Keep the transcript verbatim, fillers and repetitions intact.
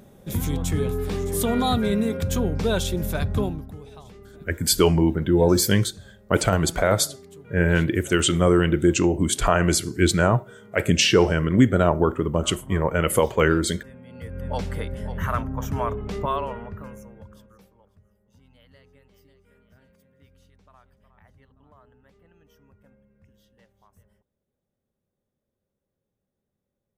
I can still move and do all these things. My time is past. And if there's another individual whose time is is now, I can show him. And we've been out and worked with a bunch of, you know, N F L players. And